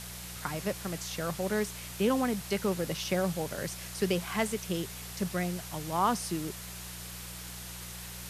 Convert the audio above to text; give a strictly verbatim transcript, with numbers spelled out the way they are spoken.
private from its shareholders, they don't want to dick over the shareholders. So they hesitate to bring a lawsuit